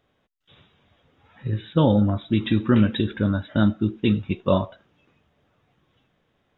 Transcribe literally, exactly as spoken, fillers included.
His soul must be too primitive to understand the thing he thought.